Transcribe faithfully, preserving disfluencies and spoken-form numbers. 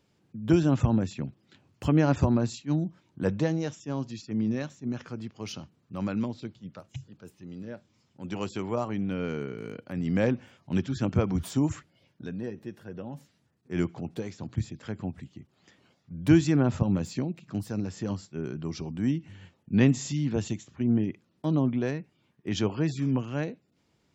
Deux informations. Première information, la dernière séance du séminaire, c'est mercredi prochain. Normalement, ceux qui participent à ce séminaire ont dû recevoir une, euh, un email. On est tous un peu à bout de souffle. L'année a été très dense et le contexte, en plus, est très compliqué. Deuxième information qui concerne la séance d'aujourd'hui, Nancy va s'exprimer en anglais et je résumerai